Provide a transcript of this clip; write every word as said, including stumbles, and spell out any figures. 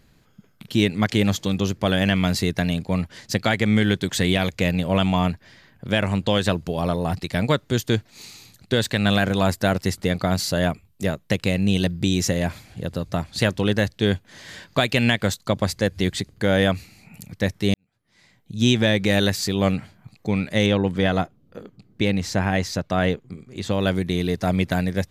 mä kiinnostuin tosi paljon enemmän siitä niin kun sen kaiken myllytyksen jälkeen niin olemaan verhon toisella puolella, että ikään kuin että pystyi työskennellä erilaisten artistien kanssa ja, ja tekemään niille biisejä. Ja tota, siellä tuli tehtyä kaiken näköistä kapasiteettiyksikköä ja tehtiin J V G:lle silloin, kun ei ollut vielä pienissä häissä tai iso levydiiliä tai mitään, niin